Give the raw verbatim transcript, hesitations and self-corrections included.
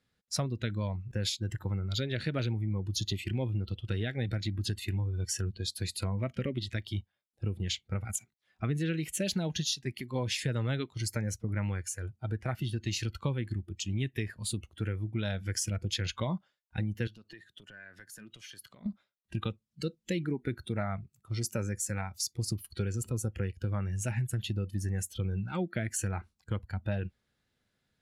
Są do tego też dedykowane narzędzia, chyba że mówimy o budżecie firmowym, no to tutaj jak najbardziej budżet firmowy w Excelu to jest coś, co warto robić i taki również prowadzę. A więc jeżeli chcesz nauczyć się takiego świadomego korzystania z programu Excel, aby trafić do tej środkowej grupy, czyli nie tych osób, które w ogóle w Excela to ciężko, ani też do tych, które w Excelu to wszystko, tylko do tej grupy, która korzysta z Excela w sposób, w który został zaprojektowany, zachęcam Cię do odwiedzenia strony nauka excela kropka p l.